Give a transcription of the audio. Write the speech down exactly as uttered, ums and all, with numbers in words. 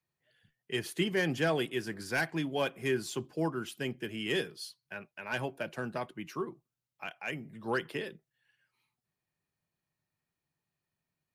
if Steve Angeli is exactly what his supporters think that he is, and, and I hope that turns out to be true, I, I great kid.